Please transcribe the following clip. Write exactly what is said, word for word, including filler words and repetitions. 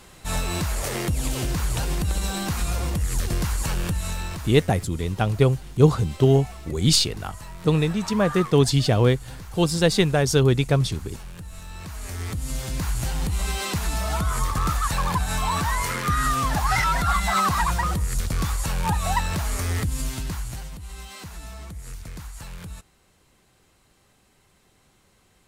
在大自然当中有很多危险啊！当然，你现在在都市社会，或是在现代社会，你感受不到。